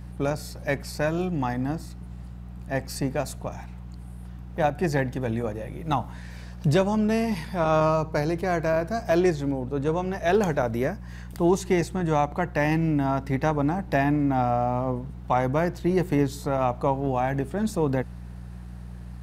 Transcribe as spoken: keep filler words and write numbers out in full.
Plus x L minus x सी का square, ये आपकी z की वैल्यू आ जाएगी। नाउ जब हमने आ, पहले क्या हटाया था, l इज रिमूव, तो जब हमने l हटा दिया तो उस केस में जो आपका tan थीटा बना, tan पाई बाय थ्री, ये फेस आपका वो आया डिफरेंस, सो दैट